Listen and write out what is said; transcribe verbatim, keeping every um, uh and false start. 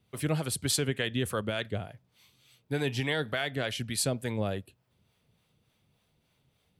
if you don't have a specific idea for a bad guy, then the generic bad guy should be something like